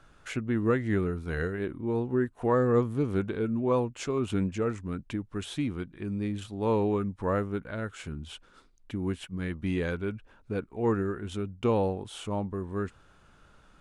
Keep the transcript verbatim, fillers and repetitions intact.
should be regular there, it will require a vivid and well-chosen judgment to perceive it in these low and private actions, to which may be added that order is a dull, somber virtue.